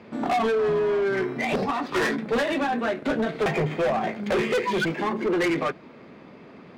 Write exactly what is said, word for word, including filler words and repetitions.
Oh, imposter. Ladybug's like putting up the fly. You can't see the ladybug.